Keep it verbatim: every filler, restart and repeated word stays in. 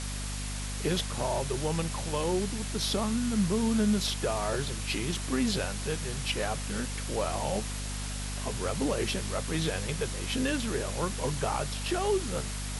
is called The Woman Clothed with the Sun, the Moon, and the Stars, and she's presented in chapter twelve of Revelation, representing the nation Israel, or, or God's chosen.